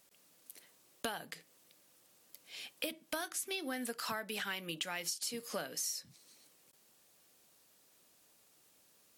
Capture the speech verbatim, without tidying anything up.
Bug. It bugs me when the car behind me drives too close.